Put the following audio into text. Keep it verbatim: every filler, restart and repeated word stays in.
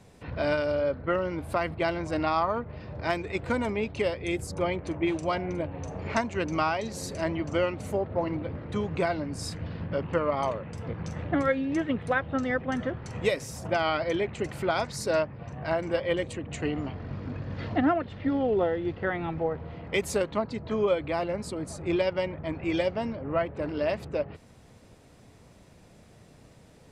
uh, burn five gallons an hour, and economic uh, it's going to be one hundred miles and you burn four point two gallons uh, per hour. Now, are you using flaps on the airplane too? Yes, there are electric flaps uh, and uh, electric trim. And how much fuel are you carrying on board? It's uh, twenty-two uh, gallons, so it's eleven and eleven, right and left.